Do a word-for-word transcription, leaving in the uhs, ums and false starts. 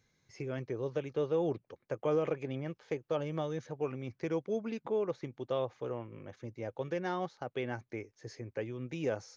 básicamente dos delitos de hurto. De acuerdo al requerimiento efectuado en la misma audiencia por el Ministerio Público, los imputados fueron en definitiva condenados a penas de sesenta y un días